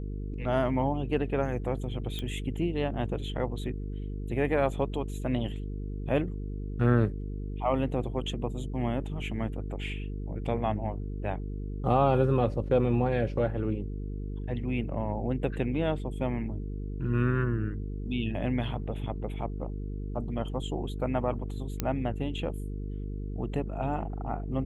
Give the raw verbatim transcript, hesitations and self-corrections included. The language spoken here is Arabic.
لا، ما هو كده كده هيطرطش بس مش كتير يعني، هيطرطش حاجة بسيطة. انت كده كده هتحطه وتستنى يغلي. حلو. امم. حاول ان انت متاخدش البطاطس بميتها عشان ما يطرطش ويطلع نار بتاع. اه لازم اصفيها من ميه شويه حلوين. حلوين اه، وانت بترميها صفيها من المية. امم. ارميها، ارمي حبة في حبة في حبة لحد ما يخلصوا، واستنى بقى البطاطس لما تنشف وتبقى ع- لون